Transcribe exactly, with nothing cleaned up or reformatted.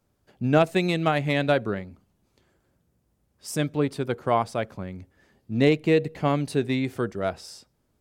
Nothing in my hand I bring, simply to the cross I cling. Naked come to thee for dress,